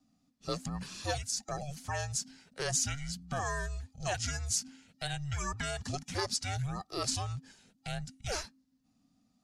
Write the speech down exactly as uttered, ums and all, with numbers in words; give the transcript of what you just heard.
Heathrow Heights, old friends, as cities burn, legends, and a new band called Capstan who are awesome, and yeah.